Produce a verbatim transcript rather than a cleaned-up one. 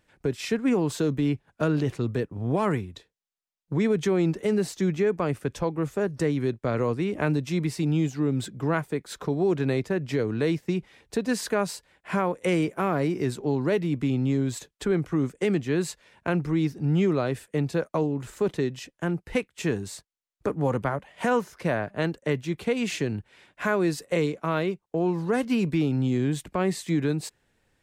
but should we also be a little bit worried? We were joined in the studio by photographer David Barodi and the G B C Newsroom's graphics coordinator Joe Lathy to discuss how A I is already being used to improve images and breathe new life into old footage and pictures. But what about healthcare and education? How is A I already being used by students